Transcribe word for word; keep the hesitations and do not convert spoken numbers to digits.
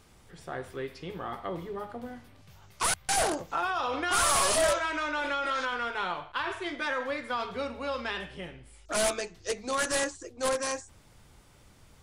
Precisely. Team Rock. Oh, you Rockaware? Oh, no! No, no, no, no, no, no, no, no. I've seen better wigs on Goodwill mannequins. Um, ignore this. Ignore this.